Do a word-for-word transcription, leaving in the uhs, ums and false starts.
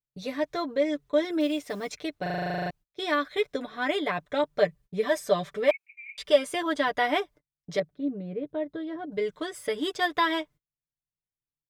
यह तो बिलकुल मेरी समझ के परे है कि आखिर तुम्हारे लैपटॉप पर यह सॉफ़्टवेयर क्रैश कैसे हो जाता है, जबकि मेरे पर तो यह बिलकुल सही चलता है।